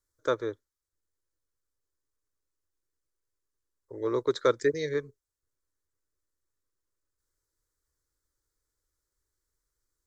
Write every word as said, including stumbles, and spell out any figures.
था फिर? वो लोग कुछ करते नहीं है फिर?